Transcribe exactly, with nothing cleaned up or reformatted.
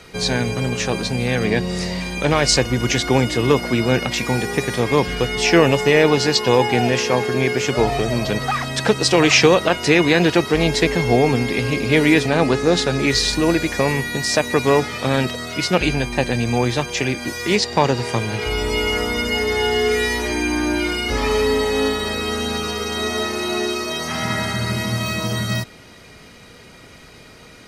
Um, animal shelters in the area, and I said we were just going to look, we weren't actually going to pick a dog up, but sure enough there was this dog in this shelter near Bishop Auckland, and to cut the story short, that day we ended up bringing Tika home, and he, here he is now with us, and he's slowly become inseparable, and he's not even a pet anymore, he's actually, he's part of the family.